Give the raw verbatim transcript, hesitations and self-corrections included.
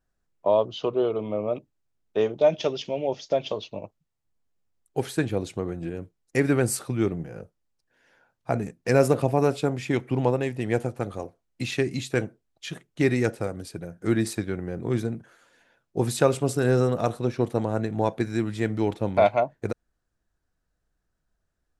Abi soruyorum hemen. Evden çalışma mı, ofisten çalışma mı? Ofisten çalışma bence ya. Evde ben sıkılıyorum ya. Hani en azından kafada açacağım bir şey yok. Durmadan evdeyim. Yataktan kal. İşe işten çık geri yatağa mesela. Öyle hissediyorum yani. O yüzden ofis çalışmasında en azından arkadaş ortamı hani muhabbet edebileceğim bir ortam var. Aha. Ya da